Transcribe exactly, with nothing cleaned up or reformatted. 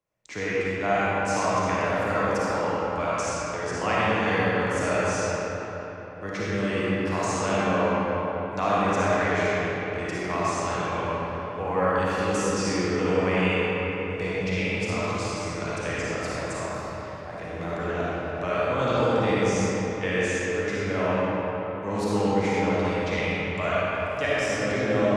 Drake, that song's good. I forgot what it's called, but there's a line in there where it says, Richard Mille costs a Lambo, not an exaggeration, they do cost a Lambo. Or if you listen to Lil Wayne, Baby James, I was just listening to that today, so that's one song. I can remember that. But one of the openings is Richard Mille, Rose Gold, Richard Mille playing Jane. But yeah, so Richard Mille